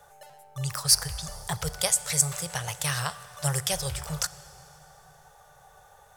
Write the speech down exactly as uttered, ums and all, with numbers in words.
Microscopie, un podcast présenté par la Cara dans le cadre du contrat.